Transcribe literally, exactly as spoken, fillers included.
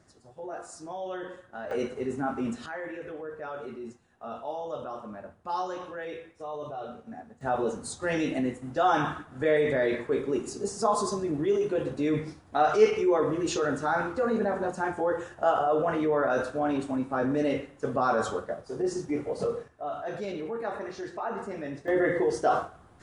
So it's a whole lot smaller. Uh, it, it is not the entirety of the workout. It is uh, all about the metabolic rate. It's all about that metabolism screening, and it's done very, very quickly. So this is also something really good to do uh, if you are really short on time. You don't even have enough time for uh, one of your uh, twenty, twenty-five minute Tabatas workouts. So this is beautiful. So uh, again, your workout finisher is five to ten minutes. Very, very cool stuff.